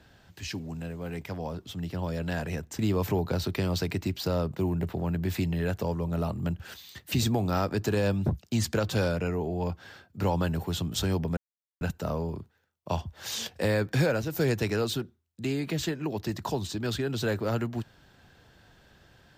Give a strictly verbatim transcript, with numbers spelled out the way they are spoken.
personer, vad det kan vara som ni kan ha i er närhet. Skriva och fråga, så kan jag säkert tipsa beroende på var ni befinner er i detta avlånga land. Men det finns ju många, vet du det, inspiratörer och bra människor som, som jobbar med detta. Och, ja. eh, höra sig för helt enkelt. Alltså, det kanske låter lite konstigt, men jag skulle ändå säga, hade du bott